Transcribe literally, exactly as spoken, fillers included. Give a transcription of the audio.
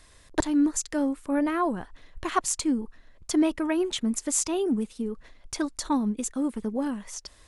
But I must go for an hour, perhaps two, to make arrangements for staying with you till Tom is over the worst.